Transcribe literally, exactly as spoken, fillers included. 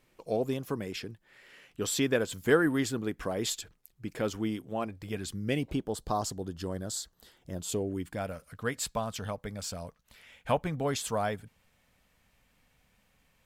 all the information. You'll see that it's very reasonably priced because we wanted to get as many people as possible to join us. And so we've got a, a great sponsor helping us out. Helping Boys Thrive.